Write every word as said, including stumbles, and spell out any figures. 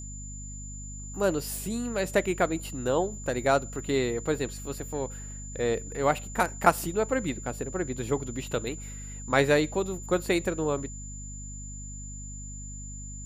Mano, sim, mas tecnicamente não, tá ligado? Porque, por exemplo, se você for... É, eu acho que ca cassino é proibido, cassino é proibido, o jogo do bicho também. Mas aí quando, quando você entra no âmbito